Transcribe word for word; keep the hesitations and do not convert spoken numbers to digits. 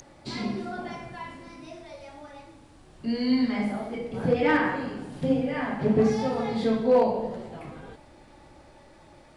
Hum, mas será? Será que a pessoa que jogou